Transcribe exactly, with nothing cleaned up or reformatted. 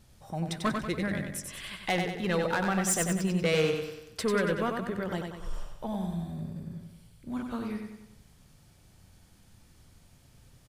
home to my parents. And, you know, I'm on a seventeen-day tour of the book, and people are like, oh, what about your